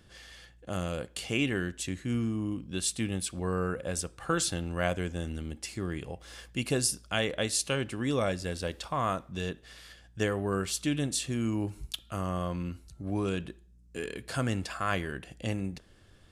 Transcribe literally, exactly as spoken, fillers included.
uh, cater to who the students were as a person rather than the material. Because I, I started to realize as I taught that there were students who um, would uh, come in tired, and